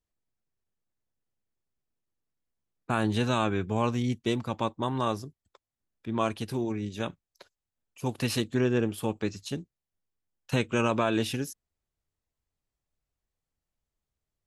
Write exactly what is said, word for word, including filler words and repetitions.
Bence de abi. Bu arada Yiğit benim kapatmam lazım. Bir markete uğrayacağım. Çok teşekkür ederim sohbet için. Tekrar haberleşiriz.